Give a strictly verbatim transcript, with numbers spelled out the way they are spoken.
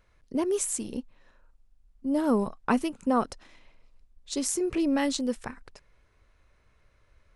Let me see. No, I think not. She simply mentioned the fact.